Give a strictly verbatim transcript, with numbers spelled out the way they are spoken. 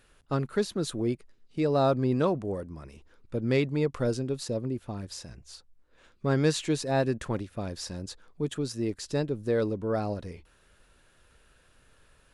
On Christmas week, he allowed me no board money, but made me a present of seventy-five cents. My mistress added twenty-five cents, which was the extent of their liberality.